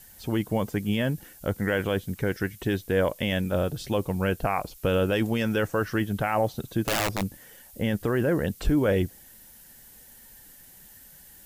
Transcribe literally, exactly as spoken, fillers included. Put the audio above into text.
this week once again. Uh, congratulations to Coach Richard Tisdale and uh, the Slocum Red Tops. But uh, they win their first region title since two thousand three. They were in two A.